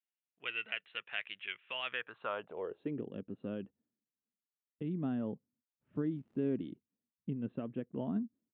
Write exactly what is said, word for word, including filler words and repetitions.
whether that's a package of five episodes or a single episode, email free thirty in the subject line